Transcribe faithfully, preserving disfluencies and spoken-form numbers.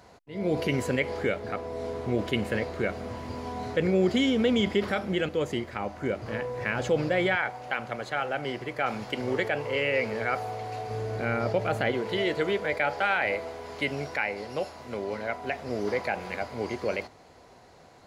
นี่งูคิงสเน็กเผือกครับงูคิงสเน็กเผือกเป็นงูที่ไม่มีพิษครับมีลำตัวสีขาวเผือกนะฮะหาชมได้ยากตามธรรมชาติและมีพฤติกรรมกินงูด้วยกันเองนะครับพบอาศัยอยู่ที่ทวีปอเมริกาใต้กินไก่นกหนูนะครับและงูด้วยกันนะครับงูที่ตัวเล็ก